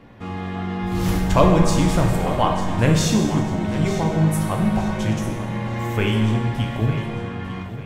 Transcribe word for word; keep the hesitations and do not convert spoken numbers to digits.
传闻其上所画乃秀玉古移花宫藏宝之处，飞鹰地宫。